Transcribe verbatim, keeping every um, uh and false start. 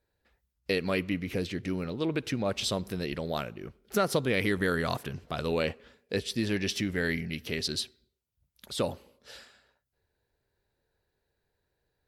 It might be because you're doing a little bit too much of something that you don't want to do. It's not something I hear very often, by the way. It's, these are just two very unique cases. So